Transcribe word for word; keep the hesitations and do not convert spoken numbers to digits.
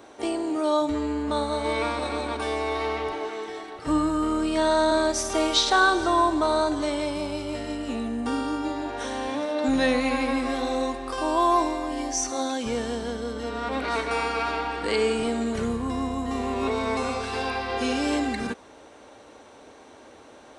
Bim Roma, Huya se Shalom Aleinu, Me'al Kol Yisrael, Ve'imru.